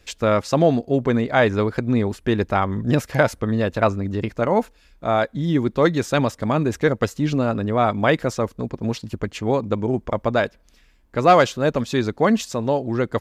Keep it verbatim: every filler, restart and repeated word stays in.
что в самом OpenAI за выходные успели там несколько раз поменять разных директоров, и в итоге Сэма с командой скоропостижно наняла Microsoft, ну, потому что, типа, чего добру пропадать. Казалось, что на этом все и закончится, но уже ко